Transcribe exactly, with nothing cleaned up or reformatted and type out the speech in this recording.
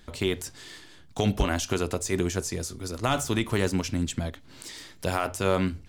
A két komponens között, a cé dé u és a cé es u között. Látszódik, hogy ez most nincs meg. Tehát